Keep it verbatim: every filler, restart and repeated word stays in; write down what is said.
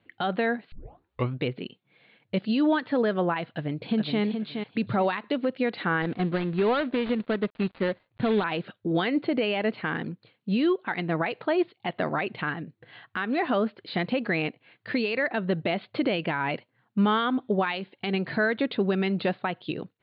other busy. If you want to live a life of intention, of intention, be proactive with your time, and bring your vision for the future to life one today at a time, you are in the right place at the right time. I'm your host, Shante Grant, creator of the Best Today Guide, mom, wife, and encourager to women just like you.